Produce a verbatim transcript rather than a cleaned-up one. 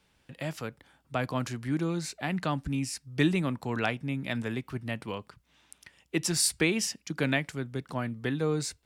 effort by contributors and companies building on Core Lightning and the Liquid network. It's a space to connect with Bitcoin builders,